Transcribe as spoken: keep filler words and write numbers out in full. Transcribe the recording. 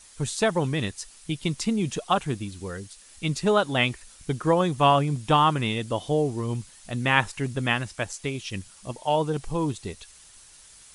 For several minutes he continued to utter these words, until at length the growing volume dominated the whole room and mastered the manifestation of all that opposed it.